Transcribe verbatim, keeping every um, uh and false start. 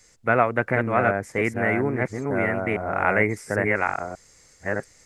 بلعه ده كان اتولد آه، سيدنا سنة يونس اتنين ومية دقيقة آه، عليه السلام. السيل ع-